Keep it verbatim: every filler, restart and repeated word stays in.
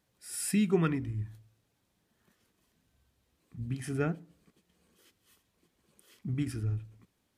सी को मनी दी है बीस हजार बीस हजार